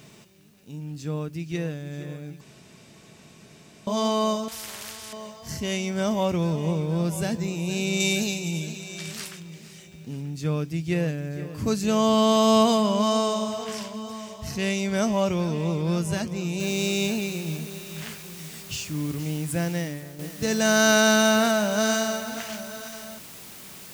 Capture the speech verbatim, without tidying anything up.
اینجا دیگه خیمه ها رو زدیم، اینجا دیگه کجا خیمه ها رو زدیم، شور میزنه دلم